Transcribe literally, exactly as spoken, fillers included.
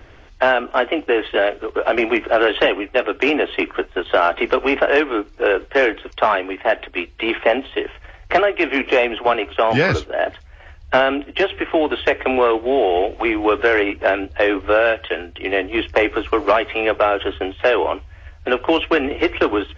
Um, I think there's, uh, I mean, we've, as I say, we've never been a secret society, but we've, over uh, periods of time, we've had to be defensive. Can I give you, James, one example yes. of that? Um, just before the Second World War, we were very um, overt, and, you know, newspapers were writing about us and so on. And, of course, when Hitler was